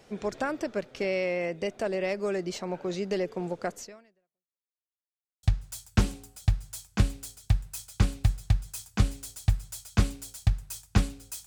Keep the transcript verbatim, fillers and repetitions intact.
Importante perché detta le regole, diciamo così, delle convocazioni.